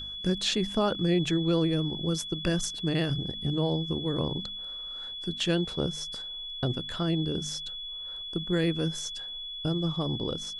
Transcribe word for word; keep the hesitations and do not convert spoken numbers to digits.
that she thought Major William was the best man in all the world, the gentlest and the kindest, the bravest and the humblest.